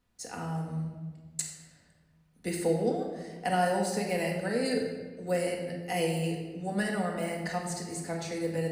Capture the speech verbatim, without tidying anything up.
um, before, and I also get angry when a woman or a man comes to this country to better